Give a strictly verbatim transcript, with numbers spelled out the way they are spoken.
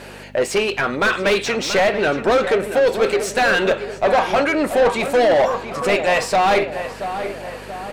As he and Matt Machin shed an unbroken fourth wicket stand of one hundred forty-four to take their side.